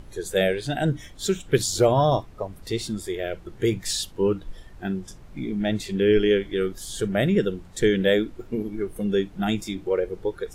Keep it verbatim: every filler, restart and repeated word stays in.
because there isn't, and such bizarre competitions they have. The big Spud, and you mentioned earlier, you know, so many of them turned out from the ninety whatever book